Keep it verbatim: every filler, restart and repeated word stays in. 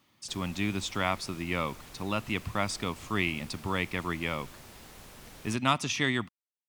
to undo the straps of the yoke, to let the oppressed go free, and to break every yoke? Is it not to share your